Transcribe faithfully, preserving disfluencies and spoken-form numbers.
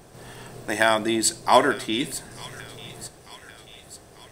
They have these outer teeth